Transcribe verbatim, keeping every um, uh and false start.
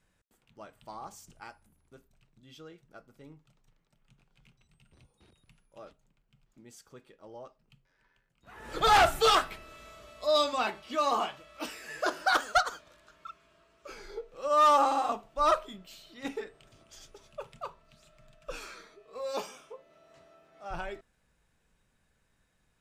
like fast at the usually at the thing. I misclick it a lot. Ah, fuck! Oh my god! Oh, fucking shit! Oh, I hate.